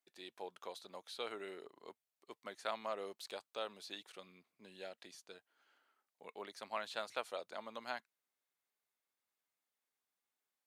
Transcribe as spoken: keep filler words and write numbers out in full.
i podcasten också, hur du upp, uppmärksammar och uppskattar musik från nya artister och, och liksom har en känsla för att ja, men de här